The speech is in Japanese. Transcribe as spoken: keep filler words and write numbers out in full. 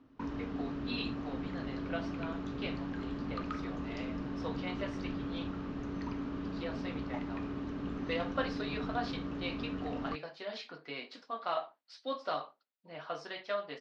結構いいこうみんなでプラスな意見持って生きてるんですよね。そう建設的に生きやすいみたいな。でやっぱりそういう話って結構ありがちらしくて、ちょっとなんかスポーツとはね外れちゃうんです